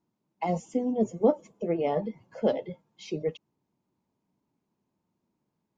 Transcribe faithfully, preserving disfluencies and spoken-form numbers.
As soon as Wulfthryth could, she returned.